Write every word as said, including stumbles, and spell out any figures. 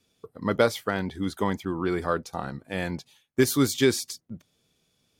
my best friend who was going through a really hard time. And this was just